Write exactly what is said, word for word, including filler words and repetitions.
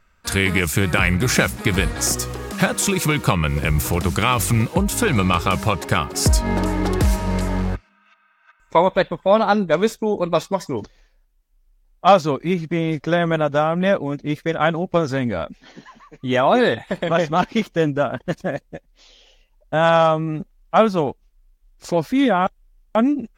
Träge für dein Geschäft gewinnst. Herzlich willkommen im Fotografen- und Filmemacher-Podcast. Fangen wir vielleicht von vorne an. Wer bist du und was machst du? Also, ich bin Clement Adamle und ich bin ein Opernsänger. Jawohl. Was mache ich denn da? ähm, also, vor vier Jahren